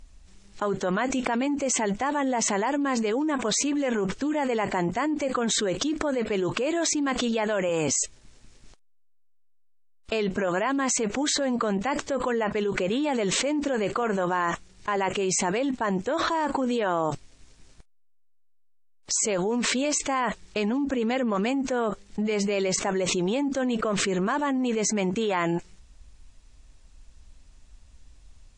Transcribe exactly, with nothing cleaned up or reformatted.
Automáticamente saltaban las alarmas de una posible ruptura de la cantante con su equipo de peluqueros y maquilladores. El programa se puso en contacto con la peluquería del centro de Córdoba, a la que Isabel Pantoja acudió. Según Fiesta, en un primer momento, desde el establecimiento ni confirmaban ni desmentían.